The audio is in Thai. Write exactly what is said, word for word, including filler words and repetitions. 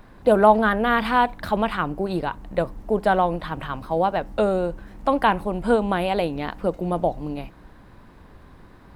เดี๋ยวลองงานหน้าถ้าเขามาถามกูอีกอะเดี๋ยวกูจะลองถามถามเขาว่าแบบเออต้องการคนเพิ่มไหมอะไรอย่างเงี้ยเผื่อกูมาบอกมึงไง